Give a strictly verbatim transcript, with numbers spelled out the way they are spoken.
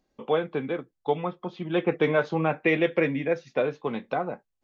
puedo entender. ¿Cómo es posible que tengas una tele prendida si está desconectada?